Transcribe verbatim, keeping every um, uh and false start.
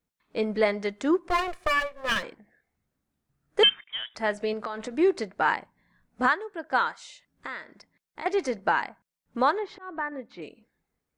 in Blender two point five nine. This script has been contributed by Bhanu Prakash and edited by Monisha Banerjee.